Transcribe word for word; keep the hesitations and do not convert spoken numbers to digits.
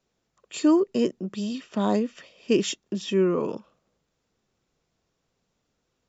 Q eight B five H zero